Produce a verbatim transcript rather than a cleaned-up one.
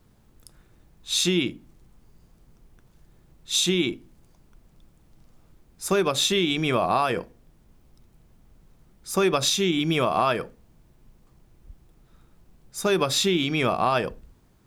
C、C、そういえば C 意味はあーよ。そういえば C 意味はあーよ。そういえば C 意味はあーよ。